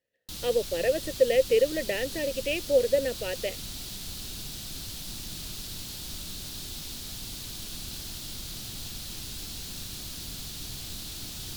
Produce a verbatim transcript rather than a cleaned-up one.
அவ பரவசத்துல தெருவுல டான்ஸ் ஆடிக்கிட்டே போறத நான் பார்த்தேன்.